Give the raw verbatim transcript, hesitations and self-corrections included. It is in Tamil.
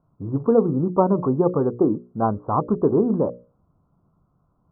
இவ்வளவு இனிப்பான கொய்யா பழத்தை நான் சாப்பிட்டதே இல்லை.